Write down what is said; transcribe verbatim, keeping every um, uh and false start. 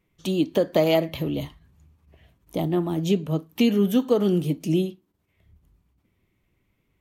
ती इथं तयार ठेवल्या. त्यानं माझी भक्ती रुजू करून घेतली.